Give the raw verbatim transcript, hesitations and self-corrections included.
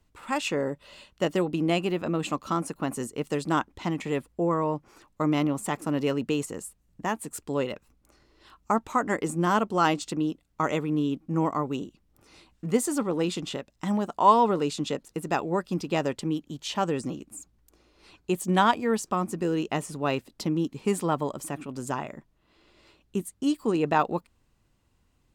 pressure that there will be negative emotional consequences if there's not penetrative oral or manual sex on a daily basis. That's exploitive. Our partner is not obliged to meet our every need, nor are we. This is a relationship, and with all relationships, it's about working together to meet each other's needs. It's not your responsibility as his wife to meet his level of sexual desire. It's equally about what